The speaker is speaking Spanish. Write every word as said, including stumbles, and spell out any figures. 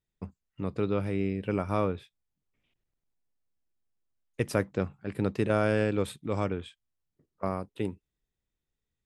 nosotros dos ahí relajados. Exacto, el que no tira eh, los, los aros. Ah, tin.